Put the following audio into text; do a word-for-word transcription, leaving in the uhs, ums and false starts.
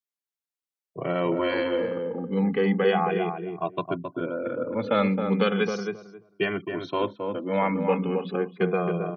و- و- وبيقوم جاي بايع عليه أعتقد. آه، مثلا مدرس بيعمل كورسات، فبيقوم عامل برضه ويب سايت كده